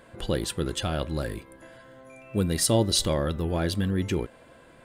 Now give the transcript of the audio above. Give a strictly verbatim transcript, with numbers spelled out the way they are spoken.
place where the child lay. When they saw the star, the wise men rejoiced.